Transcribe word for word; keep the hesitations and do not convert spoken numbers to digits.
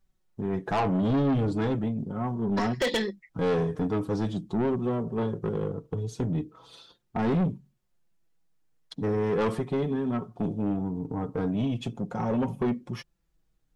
é, calminhos, né? Bem algo mais, é, tentando fazer de tudo para receber. Aí é, eu fiquei, né, na, com, com, ali, tipo, caramba, foi puxando